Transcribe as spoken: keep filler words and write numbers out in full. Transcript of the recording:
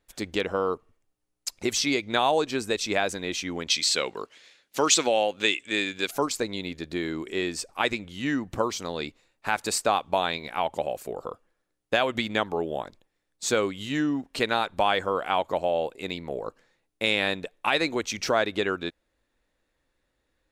to get her, if she acknowledges that she has an issue when she's sober. First of all, the, the, the first thing you need to do is, I think you personally have to stop buying alcohol for her. That would be number one. So you cannot buy her alcohol anymore. And I think what you try to get her to